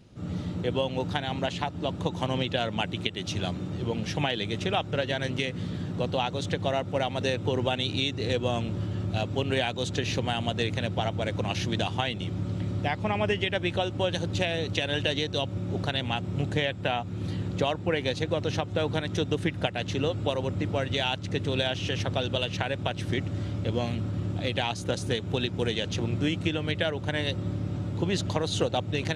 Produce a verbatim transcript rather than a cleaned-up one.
এবং ওখানে আমরা সাত লক্ষ ঘনমিটার মাটি কেটেছিলাম এবং সময় লেগেছিল। আপনারা জানেন যে গত আগস্টে করার পরে আমাদের কোরবানি ঈদ এবং পনেরোই আগস্টের সময় আমাদের এখানে পারাপারে কোনো অসুবিধা হয়নি। এখন আমাদের যেটা বিকল্প হচ্ছে চ্যানেলটা যেহেতু ওখানে মুখে একটা চর পড়ে গেছে, গত সপ্তাহে ওখানে চোদ্দো ফিট কাটা ছিল, পরবর্তী পর্যায়ে আজকে চলে আসছে সকালবেলা সাড়ে পাঁচ ফিট এবং এটা আস্তে আস্তে পলি পড়ে যাচ্ছে এবং দুই কিলোমিটার ওখানে খুবই খরস্রোত। আপনি এখানে